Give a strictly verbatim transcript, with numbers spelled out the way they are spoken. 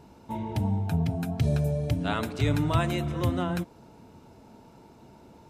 Там, где манит луна.